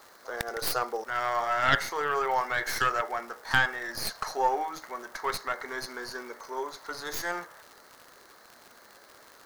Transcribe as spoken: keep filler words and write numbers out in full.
and assemble. Now, I actually really want to make sure that when the pen is closed, when the twist mechanism is in the closed position,